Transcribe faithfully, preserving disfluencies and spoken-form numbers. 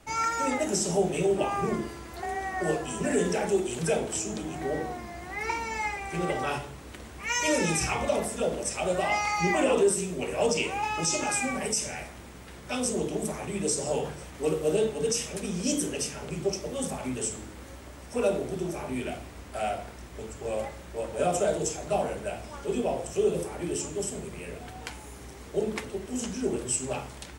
因为那个时候没有网络，我赢人家就赢在我输赢一波，听得懂吗？因为你查不到资料，我查得到；你不了解的事情，我了解。我先把书买起来。当时我读法律的时候，我的我的我的墙壁一整个墙壁都全部都是法律的书。后来我不读法律了，呃，我我我我要出来做传道人的，我就把所有的法律的书都送给别人。我都都是日文书啊。